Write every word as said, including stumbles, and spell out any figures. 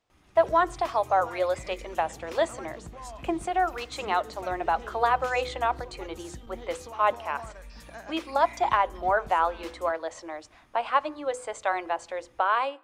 that wants to help our real estate investor listeners, consider reaching out to learn about collaboration opportunities with this podcast. We'd love to add more value to our listeners by having you assist our investors buy,